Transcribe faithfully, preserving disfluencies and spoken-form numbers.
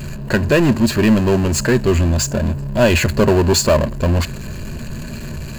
Когда-нибудь время No Man's Sky тоже настанет. А, еще второго Дустава, потому что